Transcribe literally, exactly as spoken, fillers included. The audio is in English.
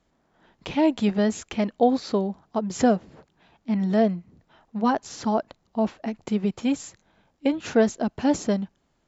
caregivers can also observe and learn what sort of activities interest a person